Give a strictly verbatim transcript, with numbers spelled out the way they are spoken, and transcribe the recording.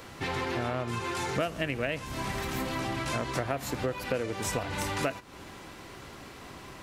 Um, well, anyway, uh, perhaps it works better with the slides. But